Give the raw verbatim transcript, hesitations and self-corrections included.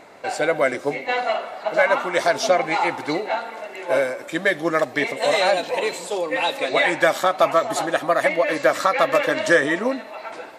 السلام عليكم. على كل حال الشهر يبدو كما يقول ربي في القرآن، وإذا خاطب بسم الله الرحمن الرحيم وإذا خاطبك الجاهلون